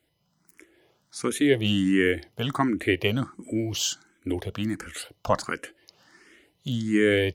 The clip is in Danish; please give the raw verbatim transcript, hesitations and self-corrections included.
Så siger vi uh, velkommen til denne uges Notabene-portræt. I uh,